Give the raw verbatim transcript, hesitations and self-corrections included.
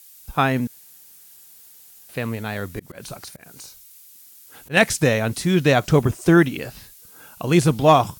time. Family and I are big Red Sox fans. The next day, on Tuesday, October thirtieth, Elisa Bloch